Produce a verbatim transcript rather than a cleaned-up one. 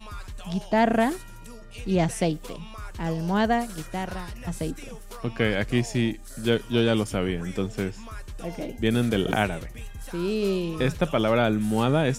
guitarra y aceite. Almohada, guitarra, aceite. Ok, aquí sí, yo, yo ya lo sabía, entonces okay. Vienen del árabe. Sí. Esta palabra almohada es